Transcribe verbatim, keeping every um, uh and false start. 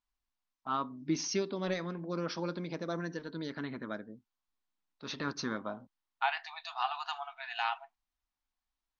আহ বিশ্বেও তোমার এমন বড় রসগোল্লা তুমি খেতে পারবে না যেটা তুমি এখানে খেতে পারবে। তো সেটা হচ্ছে ব্যাপার। আরে তুমি তো ভালো কথা মনে করে দিলে।